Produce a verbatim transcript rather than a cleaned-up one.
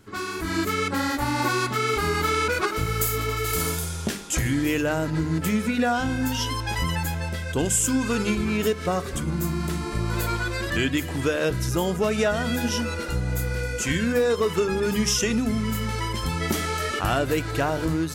Tu es l'âme du village, ton souvenir est partout. De découvertes en voyage, tu es revenu chez nous. Avec armes